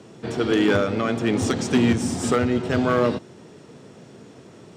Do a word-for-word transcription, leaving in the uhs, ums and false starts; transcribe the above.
To the uh, nineteen sixties Sony camera.